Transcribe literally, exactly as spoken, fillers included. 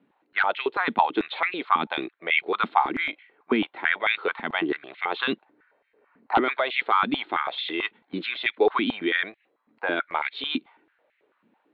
亚洲再保证倡议法等美国的法律为台湾和台湾人民发声。台湾关系法立法时已经是国会议员的马基